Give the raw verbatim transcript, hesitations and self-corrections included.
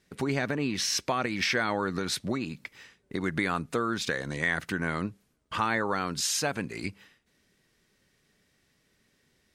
If we have any spotty shower this week, it would be on Thursday in the afternoon, high around seventy.